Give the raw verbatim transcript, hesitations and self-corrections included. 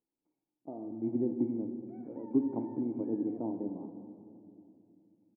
Uh, maybe just being a, a good company for them, get some of them. Uh.